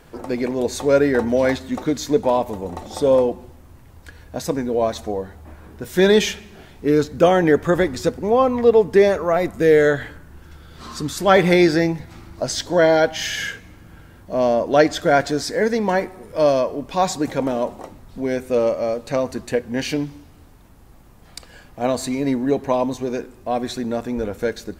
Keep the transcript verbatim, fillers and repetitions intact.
they get a little sweaty or moist, you could slip off of them. So that's something to watch for. The finish is darn near perfect, except one little dent right there, some slight hazing, a scratch, uh, light scratches. Everything might uh, will possibly come out with a, a talented technician. I don't see any real problems with it. Obviously nothing that affects the